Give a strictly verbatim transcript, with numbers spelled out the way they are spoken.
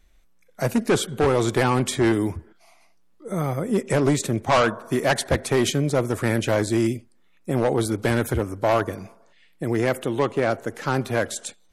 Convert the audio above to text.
I think this boils down to, uh, at least in part, the expectations of the franchisee and what was the benefit of the bargain. And we have to look at the context